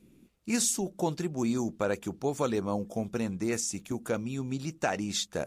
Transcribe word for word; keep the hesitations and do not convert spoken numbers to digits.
Isso contribuiu para que o povo alemão compreendesse que o caminho militarista